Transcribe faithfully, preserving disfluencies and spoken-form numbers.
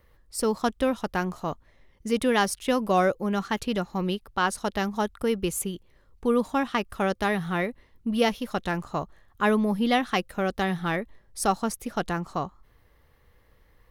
চৌসত্তৰ শতাংশ, যিটো ৰাষ্ট্ৰীয় গড় ঊনষাঠি দশমিক পাঁচ শতাংশতকৈ বেছি, পুৰুষৰ সাক্ষৰতাৰ হাৰ বিয়াশী শতাংশ আৰু মহিলাৰ সাক্ষৰতাৰ হাৰ ছষষ্ঠি শতাংশ।